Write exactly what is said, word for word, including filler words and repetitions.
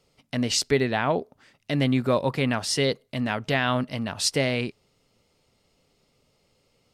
and they spit it out. And then you go, okay, now sit, and now down, and now stay.